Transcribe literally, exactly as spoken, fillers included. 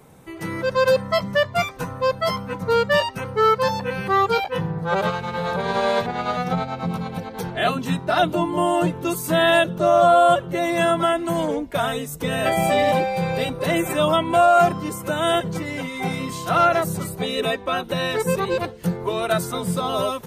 É um ditado muito certo, quem ama nunca esquece. Quem tem seu amor distante, chora, suspira e padece. Coração sofre